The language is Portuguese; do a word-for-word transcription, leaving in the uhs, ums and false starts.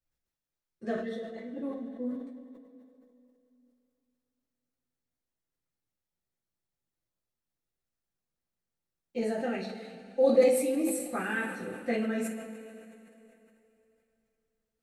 Dá pra jogar em grupo. Exatamente. O The Sims quatro tem uma.